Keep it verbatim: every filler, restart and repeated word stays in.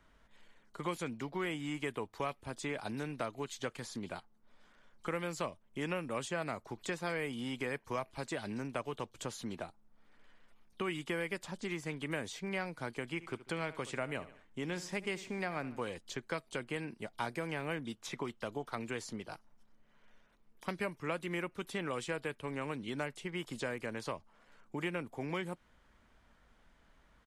그것은 누구의 이익에도 부합하지 않는다고 지적했습니다. 그러면서 이는 러시아나 국제사회의 이익에 부합하지 않는다고 덧붙였습니다. 또 이 계획에 차질이 생기면 식량 가격이 급등할 것이라며 이는 세계 식량 안보에 즉각적인 악영향을 미치고 있다고 강조했습니다. 한편 블라디미르 푸틴 러시아 대통령은 이날 티비 기자회견에서 우리는 곡물 협